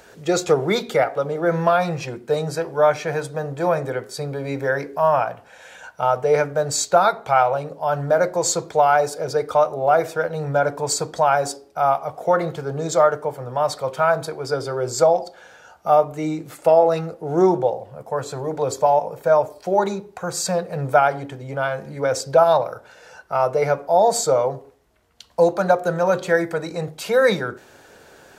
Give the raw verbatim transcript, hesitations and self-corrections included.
Just to recap, let me remind you things that Russia has been doing that have seemed to be very odd. Uh, they have been stockpiling on medical supplies, as they call it, life-threatening medical supplies. Uh, according to the news article from the Moscow Times, it was as a result of the falling ruble. Of course, the ruble has fall, fell forty percent in value to the United U S dollar. Uh, they have also opened up the military for the interior.